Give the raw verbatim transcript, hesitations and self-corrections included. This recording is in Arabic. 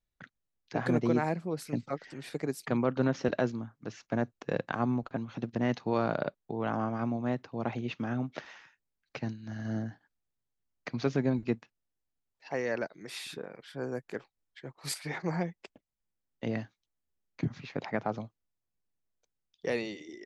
بتاع ممكن أحمد اكون عيد. عارفه بس كان مش مش فاكر اسمه. كان برضو نفس الأزمة، بس بنات عمه كان مخلف بنات، هو وعمه مات، هو راح يعيش معاهم. كان كان مسلسل جامد جدا. الحقيقة لا، مش مش هذاكره، مش هكون صريح معاك. ايه، كان في شوية حاجات عظمة. يعني